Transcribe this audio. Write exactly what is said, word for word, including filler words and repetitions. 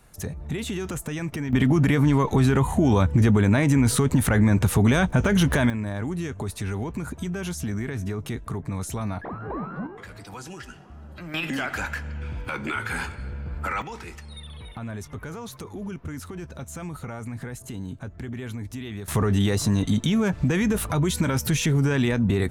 Речь идет о стоянке на берегу древнего озера Хула, где были найдены сотни фрагментов угля, а также каменные орудия, кости животных и даже следы разделки крупного слона. Как это возможно? Никак. Однако, работает. Анализ показал, что уголь происходит от самых разных растений, от прибрежных деревьев вроде ясеня и ивы до видов, обычно растущих вдали от берега.